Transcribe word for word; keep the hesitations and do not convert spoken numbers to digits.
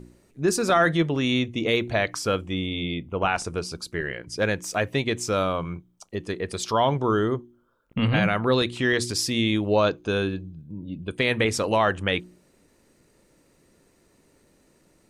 This is arguably the apex of the the Last of Us experience, and it's I think it's um it's a, it's a strong brew, mm-hmm. and I'm really curious to see what the the fan base at large make.